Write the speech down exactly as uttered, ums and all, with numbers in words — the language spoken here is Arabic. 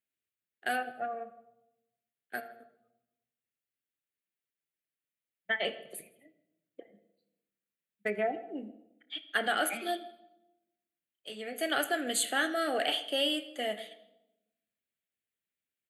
آه، آه، آه. بجد انا اصلا يا بنتي انا اصلا مش فاهمه هو ايه حكايه.